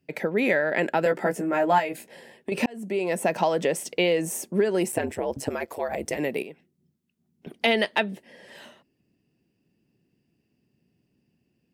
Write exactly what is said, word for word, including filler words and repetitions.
my career and other parts of my life because being a psychologist is really central to my core identity. And I've